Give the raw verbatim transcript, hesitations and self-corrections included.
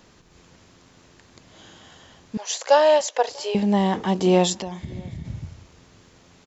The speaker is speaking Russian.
мужская спортивная одежда